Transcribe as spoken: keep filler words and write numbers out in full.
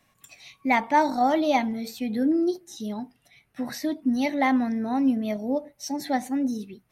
La parole est à Monsieur Dominique Tian, pour soutenir l'amendement numéro cent soixante-dix-huit.